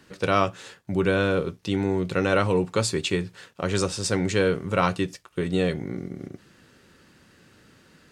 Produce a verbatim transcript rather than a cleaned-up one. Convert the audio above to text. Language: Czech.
která bude týmu trenéra Holoubka svědčit a že zase se může vrátit klidně